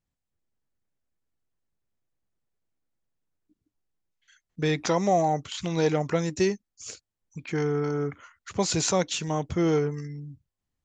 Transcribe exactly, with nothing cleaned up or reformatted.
Mais clairement, en plus, nous, on est allé en plein été. Donc, euh, je pense que c'est ça qui m'a un peu, euh,